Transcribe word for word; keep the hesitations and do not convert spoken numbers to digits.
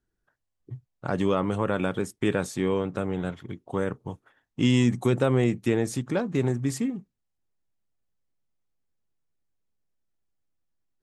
Ayuda a mejorar la respiración, también la- el cuerpo. Y cuéntame, ¿tienes cicla? ¿Tienes bici?